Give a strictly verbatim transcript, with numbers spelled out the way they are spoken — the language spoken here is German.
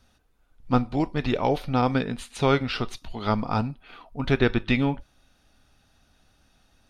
Man bot mir die Aufnahme ins Zeugenschutzprogramm an, unter der Bedingung